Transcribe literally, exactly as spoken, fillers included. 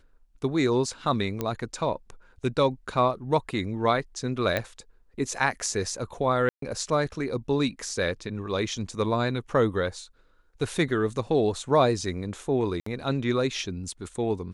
the wheels humming like a top, the dog cart rocking right and left, its axis acquiring a slightly oblique set in relation to the line of progress, the figure of the horse rising and falling in undulations before them.